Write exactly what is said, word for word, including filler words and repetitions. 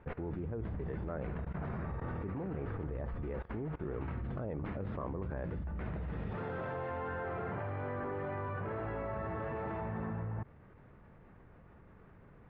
will be hosted at night. Good morning from the S B S Newsroom. I'm Osama Al-Ghad.